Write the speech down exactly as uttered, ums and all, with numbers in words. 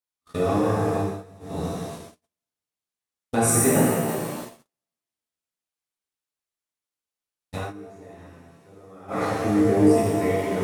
خيار. بس كده يا عم،